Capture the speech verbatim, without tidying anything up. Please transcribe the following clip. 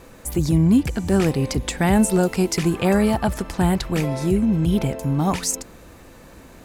It's the unique ability to translocate to the area of the plant where you need it most.